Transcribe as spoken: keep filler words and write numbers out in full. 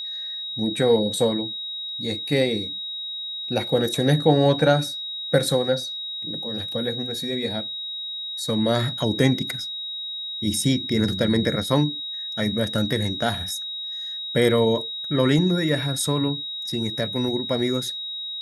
mucho solo. Y es que las conexiones con otras personas con las cuales uno decide viajar son más auténticas. Y sí, tiene totalmente razón. Hay bastantes ventajas. Pero lo lindo de viajar solo, sin estar con un grupo de amigos,